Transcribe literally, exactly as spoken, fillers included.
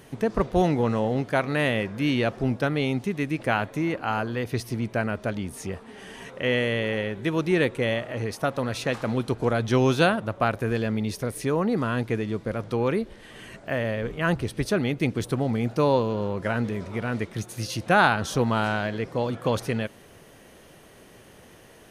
Te propongono un carnet di appuntamenti dedicati alle festività natalizie. Eh, devo dire che è stata una scelta molto coraggiosa da parte delle amministrazioni, ma anche degli operatori, eh, e anche specialmente in questo momento grande, di grande criticità, insomma, le co- i costi energetici.